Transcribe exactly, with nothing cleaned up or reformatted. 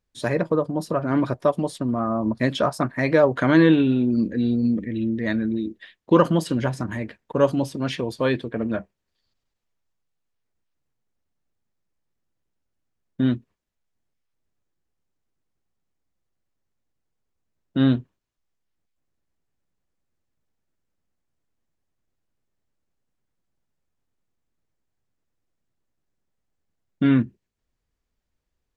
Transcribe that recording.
مستحيل اخدها في مصر، عشان انا لما خدتها في مصر ما ما كانتش احسن حاجه، وكمان ال... ال... ال... يعني الكوره في مصر مش احسن حاجه، الكوره في مصر ماشيه وسايط والكلام ده. امم. امم. امم.